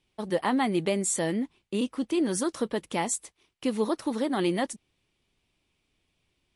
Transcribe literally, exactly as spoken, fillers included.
de Hamann et Benson, et écoutez nos autres podcasts, que vous retrouverez dans les notes.